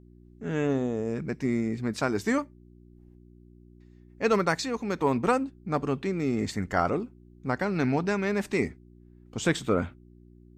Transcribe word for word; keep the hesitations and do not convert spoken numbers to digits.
ε, με, τις, με τις άλλες δύο. Εν τω μεταξύ έχουμε τον Brad να προτείνει στην Carol να κάνουν modem με εν εφ τι. Προσέξτε τώρα.